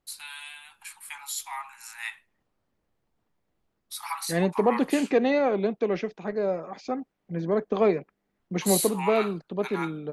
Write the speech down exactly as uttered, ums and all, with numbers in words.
بس آه، اشوف يعني الصورة عاملة ازاي. بصراحة لسه يعني ما انت برضك في قررتش. امكانيه اللي انت لو شفت حاجه احسن بالنسبه لك تغير، مش بص مرتبط هو بقى انا الارتباط انا